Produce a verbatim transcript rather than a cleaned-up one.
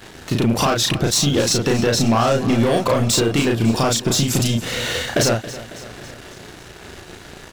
det demokratiske parti, altså den der sådan meget New York-orienterede del af det demokratiske parti, fordi altså